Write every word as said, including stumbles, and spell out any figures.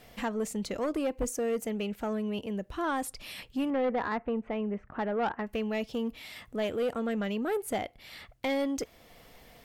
have listened to all the episodes and been following me in the past, you know that I've been saying this quite a lot. I've been working lately on my money mindset, and